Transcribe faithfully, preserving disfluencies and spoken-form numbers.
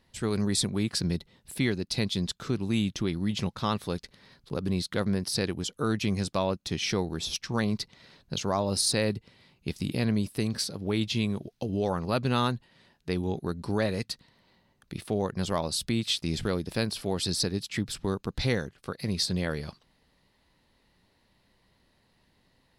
True, in recent weeks, amid fear that tensions could lead to a regional conflict, the Lebanese government said it was urging Hezbollah to show restraint. Nasrallah said if the enemy thinks of waging a war on Lebanon, they will regret it. Before Nasrallah's speech, the Israeli Defense Forces said its troops were prepared for any scenario.